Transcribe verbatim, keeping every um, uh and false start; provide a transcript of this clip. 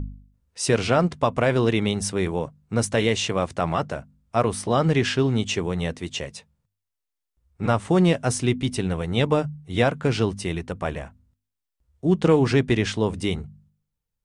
Сержант поправил ремень своего, настоящего автомата, а Руслан решил ничего не отвечать. На фоне ослепительного неба ярко желтели тополя. Утро уже перешло в день.